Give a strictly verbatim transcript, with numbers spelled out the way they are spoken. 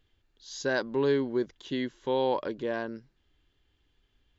Set blue with Q four again.